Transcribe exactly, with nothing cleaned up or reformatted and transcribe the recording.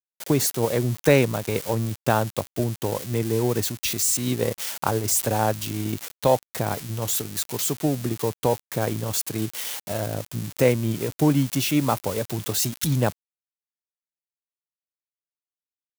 questo è un tema che ogni tanto appunto nelle ore successive alle stragi tocca il nostro discorso pubblico, tocca i nostri eh, temi politici, ma poi appunto si inappella